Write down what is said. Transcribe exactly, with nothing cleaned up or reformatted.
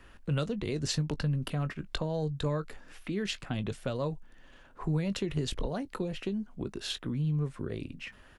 Another day the simpleton encountered a tall, dark, fierce kind of fellow, who answered his polite question with a scream of rage.